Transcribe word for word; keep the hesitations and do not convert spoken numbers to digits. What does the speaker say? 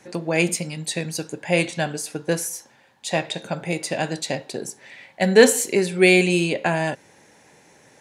the weighting in terms of the page numbers for this chapter compared to other chapters. And this is really uh,